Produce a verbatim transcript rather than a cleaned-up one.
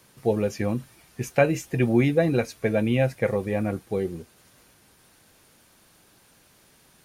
Su población está distribuida en las pedanías que rodean al pueblo.